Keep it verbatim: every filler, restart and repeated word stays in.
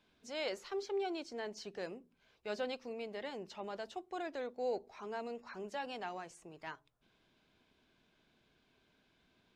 지 삼십 년이 지난 지금 여전히 국민들은 저마다 촛불을 들고 광화문 광장에 나와 있습니다.